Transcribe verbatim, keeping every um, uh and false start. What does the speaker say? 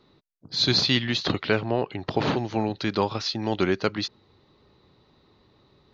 Ceci illustre clairement une profonde volonté d'enracinement de l'établissement.